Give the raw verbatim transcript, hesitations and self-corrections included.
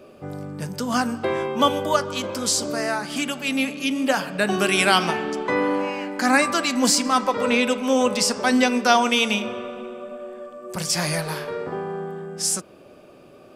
Dan Tuhan membuat itu supaya hidup ini indah dan berirama. Karena itu di musim apapun hidupmu di sepanjang tahun ini, percayalah,